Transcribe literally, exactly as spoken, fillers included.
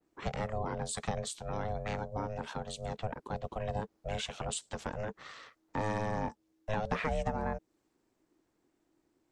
هيقالوا على الذكاء الاصطناعي وإن هي مجموعة من الخوارزميات والأكواد وكل ده، ماشي خلاص اتفقنا. آه لو ده حقيقي ده معناه